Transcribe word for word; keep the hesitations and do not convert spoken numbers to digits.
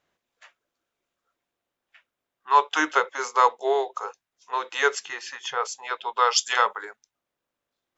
Ну ты то пиздаболка, ну детские сейчас нету дождя блин.